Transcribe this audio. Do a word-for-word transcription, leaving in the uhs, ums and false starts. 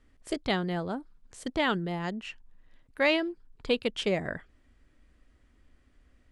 Sit down, Ella. Sit down, Madge. Graham, take a chair.